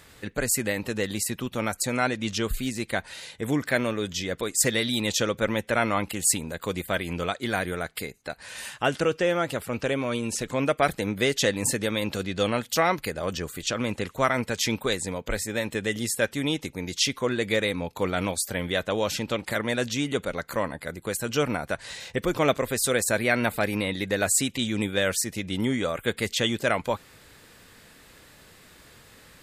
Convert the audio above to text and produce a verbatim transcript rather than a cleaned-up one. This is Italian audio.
il presidente dell'Istituto Nazionale di Geofisica e Vulcanologia. Poi, se le linee ce lo permetteranno, anche il sindaco di Farindola, Ilario Lacchetta. Altro tema che affronteremo in seconda parte invece è l'insediamento di Donald Trump, che da oggi è ufficialmente il quarantacinquesimo presidente degli Stati Uniti, quindi ci collegheremo con la nostra inviata a Washington Carmela Giglio per la cronaca di questa giornata e poi con la professoressa Arianna Farinelli della City University di New York, che ci aiuterà un po' a